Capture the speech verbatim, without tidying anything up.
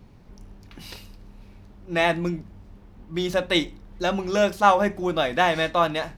แนนมึงมีสติแล้วมึงเลิกเศร้าให้กูหน่อยได้ไหมตอนเนี้ย